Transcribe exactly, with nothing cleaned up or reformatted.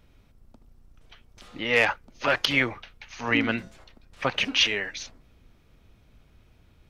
Yeah, fuck you, Freeman. Fuck your cheers.